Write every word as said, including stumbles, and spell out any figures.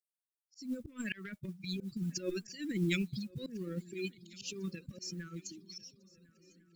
Singapore had a rep of being conservative, and young people were afraid to show their personalities.